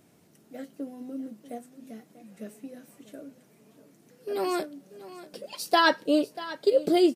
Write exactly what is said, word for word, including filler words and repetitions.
That's the one with Jeffrey, that Jeffrey official. You know what? You know what? Can you stop it? Stop. Can you please?